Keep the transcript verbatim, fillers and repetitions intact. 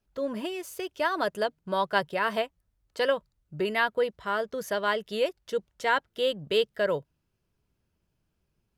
तुम्हें इससे क्या मतलब मौका क्या है? चलो, बिना कोई फालतू सवाल किए चुपचाप केक बेक करो।